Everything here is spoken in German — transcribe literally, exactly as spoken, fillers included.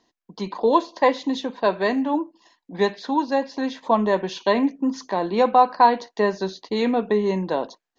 Die großtechnische Verwendung wird zusätzlich von der beschränkten Skalierbarkeit der Systeme behindert.